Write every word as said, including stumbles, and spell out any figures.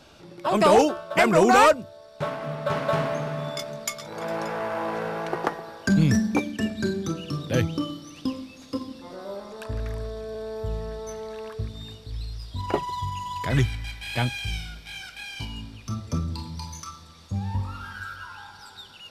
Ông, ông chủ, chủ đem rượu đến, đến. Ừ. Đây. Cạn đi, cạn.